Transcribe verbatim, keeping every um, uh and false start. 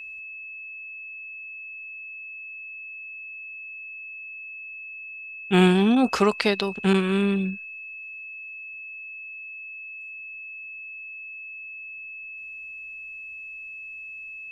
음, 그렇게도, 음,